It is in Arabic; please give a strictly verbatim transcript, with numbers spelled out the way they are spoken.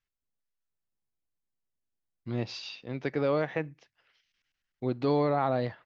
ماشي، انت كده واحد والدور عليا.